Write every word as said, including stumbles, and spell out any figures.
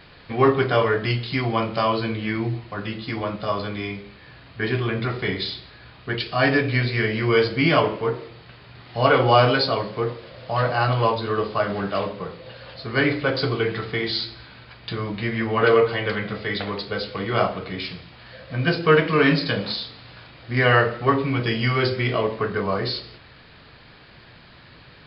work with our D Q one thousand U or D Q one thousand E digital interface, which either gives you a U S B output or a wireless output or analog zero to five volt output. It's a very flexible interface to give you whatever kind of interface works best for your application. In this particular instance, we are working with a U S B output device.